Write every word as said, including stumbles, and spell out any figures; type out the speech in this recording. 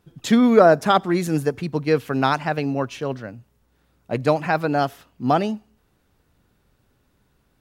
Two uh, top reasons that people give for not having more children. I don't have enough money,